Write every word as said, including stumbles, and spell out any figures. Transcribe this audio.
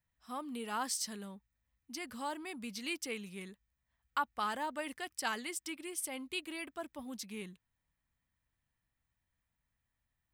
हम निराश छलहुँ जे घरमे बिजली चलि गेल आ पारा बढ़ि कऽ चालीस डिग्री सेंटीग्रेड पर पहुँचि गेल।